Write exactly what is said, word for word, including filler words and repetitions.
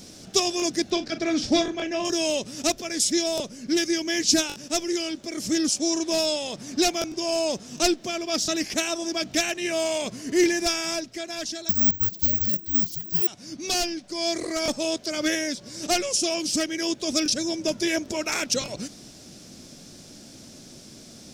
Todo lo que toca transforma en oro. Apareció, le dio mecha, abrió el perfil zurdo, la mandó al palo más alejado de Macaño y le da al canalla la victoria clásica. Malcorra otra vez a los once minutos del segundo tiempo, Nacho.